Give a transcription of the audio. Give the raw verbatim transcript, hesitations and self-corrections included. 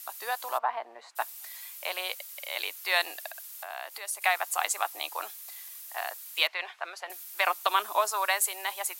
työtulovähennystä. Eli, eli työn, työssä käyvät saisivat niin kuin, tietyn tämmöisen verottoman osuuden sinne, ja sit